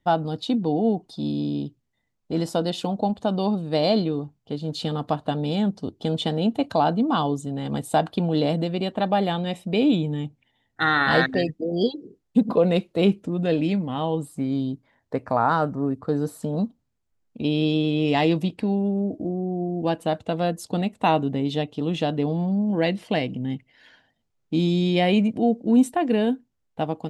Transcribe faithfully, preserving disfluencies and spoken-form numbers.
Tá, notebook. Ele só deixou um computador velho que a gente tinha no apartamento, que não tinha nem teclado e mouse, né? Mas sabe que mulher deveria trabalhar no F B I, né? Aí Ah, peguei e conectei tudo ali, mouse, teclado e coisa assim. E aí eu vi que o, o WhatsApp estava desconectado, daí já aquilo já deu um red flag, né? E aí o, o Instagram estava